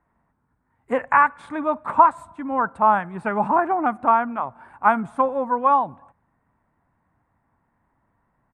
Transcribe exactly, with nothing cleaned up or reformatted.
It actually will cost you more time. You say, well, I don't have time now. I'm so overwhelmed.